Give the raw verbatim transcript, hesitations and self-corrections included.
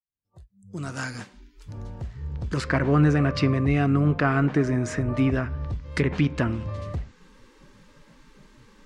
Una daga. Los carbones en la chimenea nunca antes encendida crepitan.